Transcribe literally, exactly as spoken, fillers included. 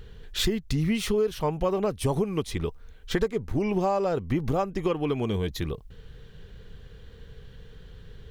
সেই টিভি শোয়ের সম্পাদনা জঘন্য ছিল। সেটাকে ভুলভাল আর বিভ্রান্তিকর বলে মনে হয়েছিল।